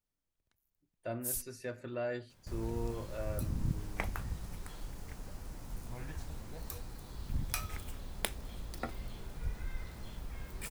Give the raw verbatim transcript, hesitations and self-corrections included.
Dann ist es ja vielleicht so, ähm...